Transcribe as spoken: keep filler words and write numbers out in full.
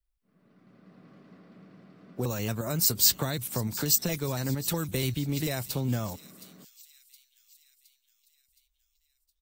Will I ever unsubscribe from Cristego Animator Baby Media? No.